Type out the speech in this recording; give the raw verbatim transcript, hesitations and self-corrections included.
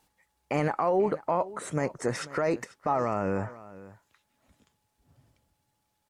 An old ox makes a straight furrow.